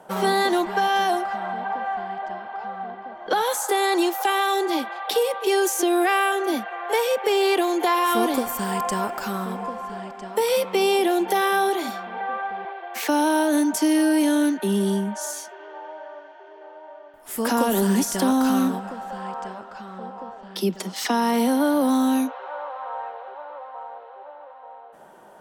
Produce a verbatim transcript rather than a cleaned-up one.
Lost and you found it, keep you surrounded. Baby, don't doubt it. Vocalfy dot com. Baby, don't doubt it. Falling to your knees. Caught in the storm. Keep the fire warm.